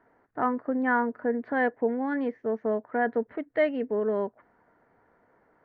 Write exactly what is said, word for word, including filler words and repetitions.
난 그냥 근처에 공원이 있어서 그래도 풀떼기 보러